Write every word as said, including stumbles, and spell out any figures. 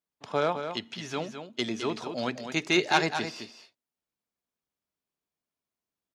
L'empereur et Pison et les autres ont été arrêtés.